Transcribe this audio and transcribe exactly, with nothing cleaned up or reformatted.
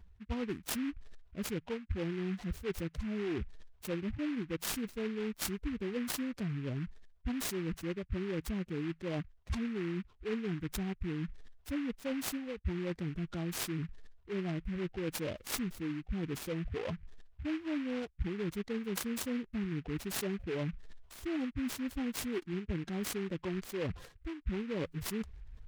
包礼金，而且公婆呢还负责开舞，整个婚礼的气氛呢极度的温馨感人。当时我觉得朋友嫁给一个开明温暖的家庭，真的真心为朋友感到高兴，未来他会过着幸福愉快的生活。婚后呢，朋友就跟着先生到美国去生活，虽然必须放弃原本高薪的工作，但朋友也是